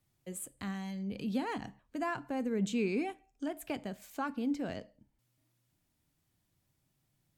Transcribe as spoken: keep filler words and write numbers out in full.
And yeah, without further ado, let's get the fuck into it.